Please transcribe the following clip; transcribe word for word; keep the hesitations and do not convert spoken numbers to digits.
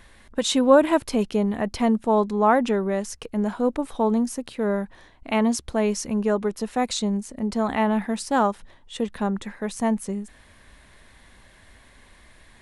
but she would have taken a tenfold larger risk in the hope of holding secure Anna's place in Gilbert's affections until Anna herself should come to her senses.